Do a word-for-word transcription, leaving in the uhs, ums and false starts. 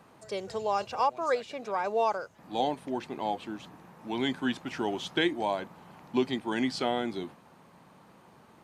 to launch Operation Dry Water. Law enforcement officers will increase patrols statewide looking for any signs of